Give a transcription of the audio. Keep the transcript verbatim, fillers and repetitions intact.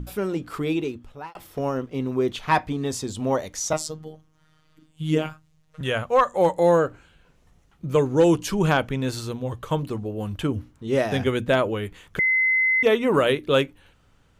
definitely create a platform in which happiness is more accessible. Yeah, yeah, or or or the road to happiness is a more comfortable one too. Yeah, think of it that way. Yeah, you're right. Like